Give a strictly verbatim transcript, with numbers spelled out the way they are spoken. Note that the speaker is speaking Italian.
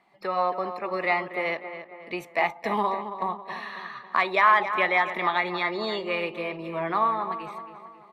controcorrente rispetto agli altri, alle altre magari mie amiche che mi dicono no, ma che